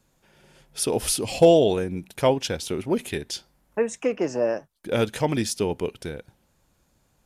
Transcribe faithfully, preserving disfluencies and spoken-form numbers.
sort of hall in Colchester. It was wicked. Whose gig is it? A Comedy Store booked it.